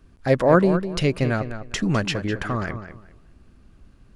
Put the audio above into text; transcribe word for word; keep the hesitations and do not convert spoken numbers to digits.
I've already taken up too much of your time.